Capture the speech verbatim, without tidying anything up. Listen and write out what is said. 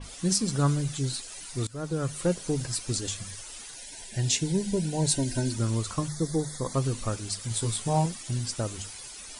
Missus Gummidge's was rather a fretful disposition, and she whimpered more sometimes than was comfortable for other parties in so small an establishment.